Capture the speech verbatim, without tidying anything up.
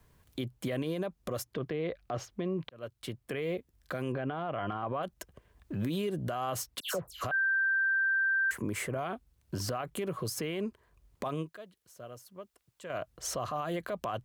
इत्यनेन प्रस्तुते अस्मिन् चलच्चित्रे कंगना रणावत, वीर दास च, मिश्रा, जाकिर हुसैन, पंकज सरस्वत च सहायकपात्राणि